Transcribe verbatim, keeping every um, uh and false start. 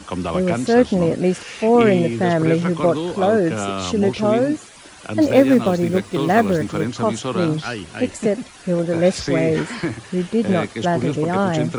com de vacances. There were certainly no? at least four I in the family who bought clothes at Shillitoe's, and everybody looked elaborately costly, except Hilda Lessways, who did not flatter the eye.